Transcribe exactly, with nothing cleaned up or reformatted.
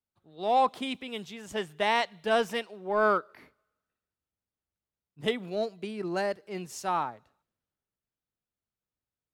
law-keeping, and Jesus says that doesn't work. They won't be let inside.